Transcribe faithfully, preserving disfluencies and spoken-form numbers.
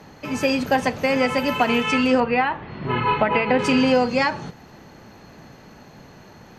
इसे यूज कर सकते हैं, जैसे कि पनीर चिल्ली हो गया, पोटैटो चिल्ली हो गया,